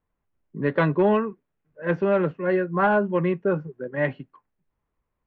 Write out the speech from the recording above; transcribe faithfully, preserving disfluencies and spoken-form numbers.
De Cancún es una de las playas más bonitas de México.